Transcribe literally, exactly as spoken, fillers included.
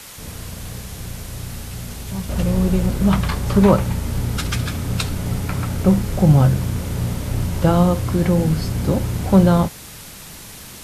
これを入れる。うわ、すごい。ろっこもある。ダークロースト、粉。